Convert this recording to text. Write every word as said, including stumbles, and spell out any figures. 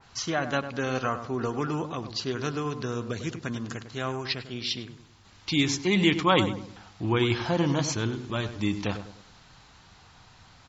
چې ادب د راټولولو او څېړلو د بهیر په نیمګړتیاو شقي شي. ټي ایس ایلیټ وایي وایي هر نسل باید د